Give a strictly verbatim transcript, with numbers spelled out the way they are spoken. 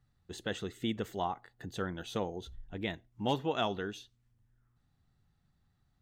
especially feed the flock concerning their souls. Again, multiple elders.